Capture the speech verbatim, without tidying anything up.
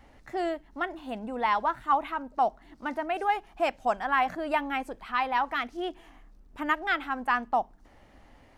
คือมันเห็นอยู่แล้วว่าเขาทำตกมันจะไม่ด้วยเหตุผลอะไรคือยังไงสุดท้ายแล้วการที่พนักงานทำจานตก